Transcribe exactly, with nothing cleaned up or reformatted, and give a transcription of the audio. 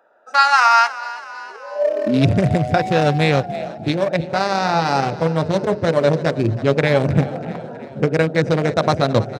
Y tacho, Dios mío, Dios está con nosotros, pero lejos de aquí, yo creo. Yo creo que eso es lo que está pasando.